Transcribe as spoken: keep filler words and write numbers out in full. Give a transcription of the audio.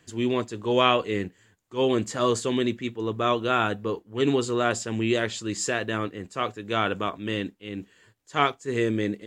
We want to go out and go and tell so many people about God, but when was the last time we actually sat down and talked to God about men and talked to him and